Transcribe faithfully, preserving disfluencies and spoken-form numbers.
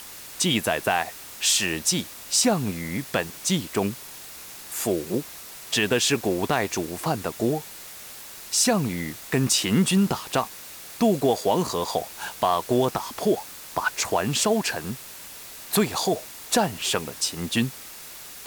记载在《史记·项羽本纪》中。釜指的是古代煮饭的锅。项羽跟秦军打仗，渡过黄河后，把锅打破，把船烧沉，最后战胜了秦军。